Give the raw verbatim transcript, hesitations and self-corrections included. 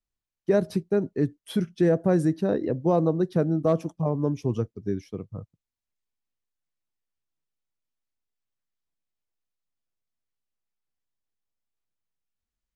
Gerçekten e, Türkçe yapay zeka ya bu anlamda kendini daha çok tamamlamış olacaktır diye düşünüyorum kanka.